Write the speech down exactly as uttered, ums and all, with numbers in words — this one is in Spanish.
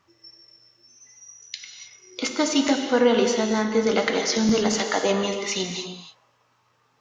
Esta cita fue realizada antes de la creación de las academias de cine.